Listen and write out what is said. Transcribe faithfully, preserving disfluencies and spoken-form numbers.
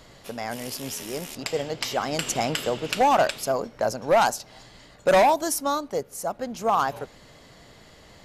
The Mariners Museum keep it in a giant tank filled with water so it doesn't rust. But all this month, it's up and dry for